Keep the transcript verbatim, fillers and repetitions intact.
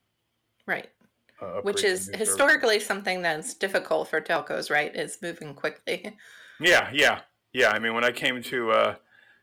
Right. Uh, Which is historically service. Something that's difficult for telcos, right? Is moving quickly. Yeah, yeah, yeah. I mean, when I came to uh,